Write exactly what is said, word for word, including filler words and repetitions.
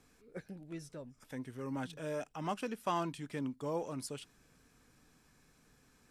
wisdom. Thank you very much. Uh, I'm actually found you can go on social